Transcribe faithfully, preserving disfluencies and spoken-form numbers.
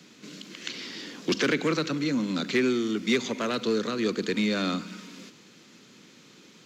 ¿Usted recuerda también aquel viejo aparato de radio que tenía